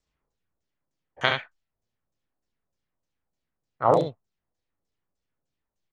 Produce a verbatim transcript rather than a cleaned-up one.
ฮะเอา